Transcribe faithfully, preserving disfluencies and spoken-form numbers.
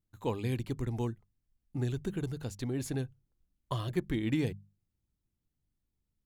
കൊള്ളയടിക്കപ്പെടുമ്പോൾ നിലത്ത് കിടന്ന കസ്റ്റമേഴ്സിന് ആകെ പേടിയായി.